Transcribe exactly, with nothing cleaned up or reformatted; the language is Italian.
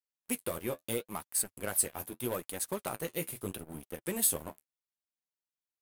Vittorio e Max. Grazie a tutti voi che ascoltate e che contribuite, ve ne sono